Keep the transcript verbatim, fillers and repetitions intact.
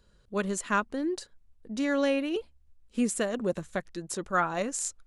"What has happened, dear lady?" he said with affected surprise.